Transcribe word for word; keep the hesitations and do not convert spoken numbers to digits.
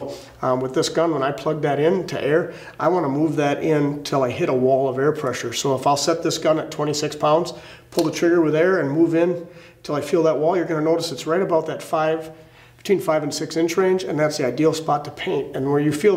Um, with this gun, when I plug that in to air, I want to move that in till I hit a wall of air pressure. So if I'll set this gun at twenty-six pounds, pull the trigger with air and move in till I feel that wall, you're going to notice it's right about that five, between five and six inch range, and that's the ideal spot to paint. And where you feel